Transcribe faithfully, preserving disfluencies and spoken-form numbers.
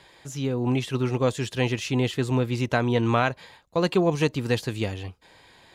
O Ministro dos Negócios Estrangeiros chinês fez uma visita a Myanmar. Qual é que é o objetivo desta viagem?